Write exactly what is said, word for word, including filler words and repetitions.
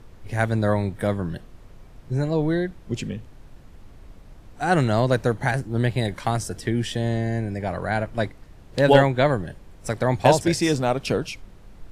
like having their own government. Isn't that a little weird? What you mean? I don't know. Like they're pass they're making a constitution and they got a ratify. Like they have well, their own government. It's like their own politics. S B C is not a church.